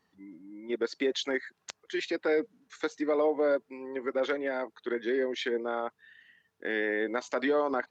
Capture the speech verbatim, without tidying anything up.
niebezpiecznych. Oczywiście te festiwalowe wydarzenia, które dzieją się na, na stadionach,